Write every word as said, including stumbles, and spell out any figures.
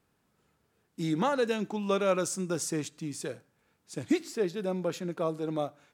iman eden kulları arasında seçtiyse, sen hiç secdeden başını kaldırma,